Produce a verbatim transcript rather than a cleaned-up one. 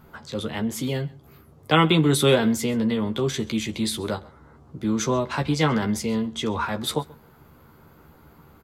叫做 M C N。 当然并不是所有 M C N 的内容都是低质低俗的，比如说 Papi 酱的 M C N 就还不错。